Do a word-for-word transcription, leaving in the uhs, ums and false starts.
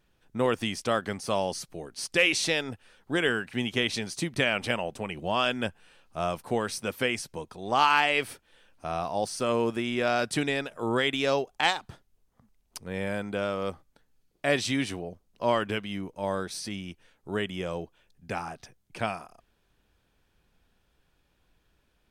Northeast Arkansas Sports Station, Ritter Communications, Tubetown Channel twenty-one. Uh, of course, the Facebook Live. Uh, also, the uh, TuneIn Radio app. And uh, as usual, R W R C radio dot com.